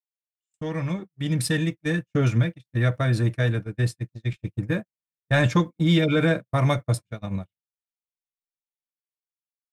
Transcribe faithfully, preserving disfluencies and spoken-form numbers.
Sorunu bilimsellikle çözmek, işte, yapay zekâyla da destekleyecek şekilde, yani, çok iyi yerlere parmak basmış adamlar.